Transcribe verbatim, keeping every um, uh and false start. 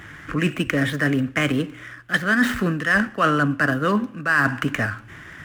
polítiques de l'imperi es van esfondrar quan l'emperador va abdicar.